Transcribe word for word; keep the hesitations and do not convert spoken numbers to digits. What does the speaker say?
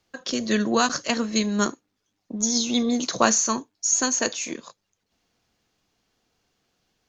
Quai de Loire Hervé Main, dix-huit mille trois cents Saint-Satur